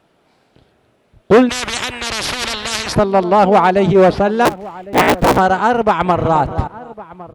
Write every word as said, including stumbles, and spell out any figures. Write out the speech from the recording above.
قلنا بأن رسول الله صلى الله عليه وسلم اعتمر أربع مرات،